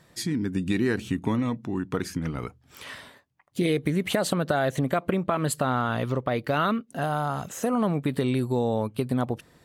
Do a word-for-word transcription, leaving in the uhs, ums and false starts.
Με την κυρίαρχη εικόνα που υπάρχει στην Ελλάδα. Και επειδή πιάσαμε τα εθνικά πριν πάμε στα ευρωπαϊκά, α, θέλω να μου πείτε λίγο και την άποψη